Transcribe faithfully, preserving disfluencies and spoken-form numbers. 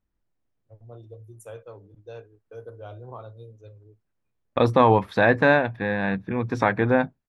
هم اللي جامدين ساعتها، والجيل ده ده كان بيعلموا على مين زي ما بيقولوا. اصلا هو في ساعتها في ألفين وتسعة كده